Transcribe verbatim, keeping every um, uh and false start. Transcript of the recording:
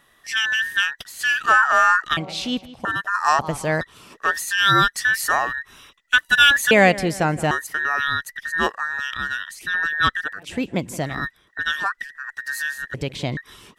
C O O and Chief Clinical Officer of Sierra Tucson. Sierra Tucson Treatment Center. Addiction.